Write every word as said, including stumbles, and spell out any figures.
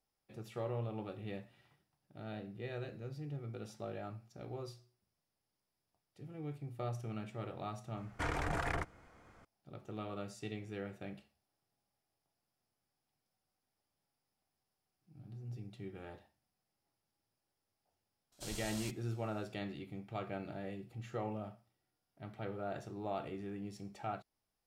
to throttle a little bit here. Uh, yeah, that does seem to have a bit of slowdown. So it was definitely working faster when I tried it last time. I'll have to lower those settings there, I think. It doesn't seem too bad. And again, you, this is one of those games that you can plug in a controller and play with that. It's a lot easier than using touch.